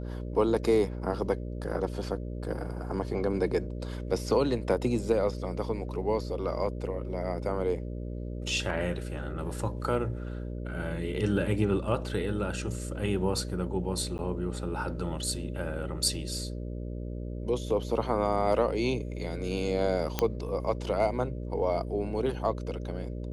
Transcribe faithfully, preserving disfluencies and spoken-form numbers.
بقول لك ايه، هاخدك الففك اماكن جامده جدا. بس قول لي انت هتيجي ازاي اصلا؟ هتاخد ميكروباص ولا قطر ولا هتعمل ايه؟ مش عارف يعني انا بفكر. آه، يا الا اجي بالقطر يا الا اشوف اي باص كده، جو باص اللي هو بيوصل لحد مرسي آه رمسيس. بص، هو بصراحه انا رايي يعني آه، خد قطر، امن هو ومريح اكتر كمان.